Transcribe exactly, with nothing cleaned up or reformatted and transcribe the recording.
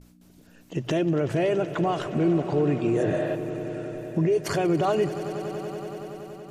Dort haben wir einen Fehler gemacht, müssen wir korrigieren. Und jetzt kommen alle